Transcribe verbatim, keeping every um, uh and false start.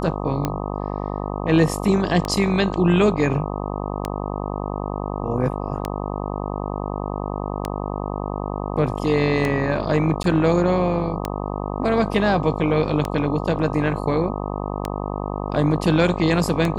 po. El Steam Achievement Unlocker. Oh, qué feo. Porque hay muchos logros. Bueno, más que nada, porque lo, a los que les gusta platinar juegos, hay muchos logros que ya no se pueden